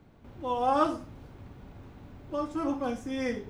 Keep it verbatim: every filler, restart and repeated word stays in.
บอสบอสช่วยผมหน่อยสิ